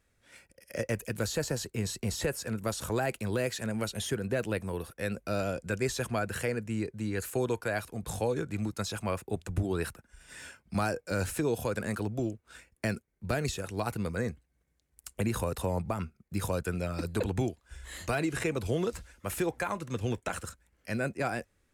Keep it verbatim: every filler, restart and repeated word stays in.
Het, het was zes zes in, in sets en het was gelijk in legs en er was een sudden dead leg nodig. En uh, dat is zeg maar degene die, die het voordeel krijgt om te gooien, die moet dan zeg maar op de boel richten. Maar uh, Phil gooit een enkele boel en Bunny zegt, laat hem er maar in. En die gooit gewoon bam, die gooit een uh, dubbele boel. Bunny begint met honderd, maar Phil countert met honderdtachtig. En dan, ja,